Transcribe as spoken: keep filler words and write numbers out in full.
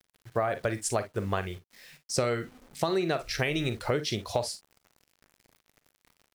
right? But it's like the money. So funnily enough, training and coaching costs